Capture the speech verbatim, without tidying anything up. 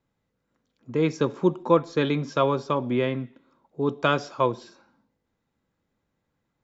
There is a food court selling Soursop behind Otha's house.